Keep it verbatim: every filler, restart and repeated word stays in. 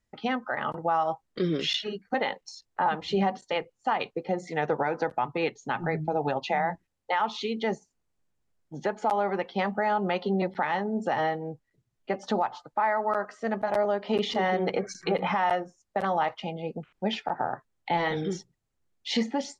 campground. Well, mm-hmm. she couldn't. Um, she had to stay at the site because, you know, the roads are bumpy. It's not great for the wheelchair. Now she just zips all over the campground, making new friends, and gets to watch the fireworks in a better location. Mm-hmm. It's, it has been a life-changing wish for her. And mm-hmm. she's this